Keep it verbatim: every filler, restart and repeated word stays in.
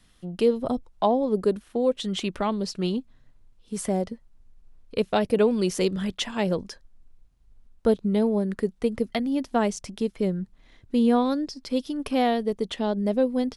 give up all the good fortune she promised me," he said, "if I could only save my child." But no one could think of any advice to give him, beyond taking care that the child never went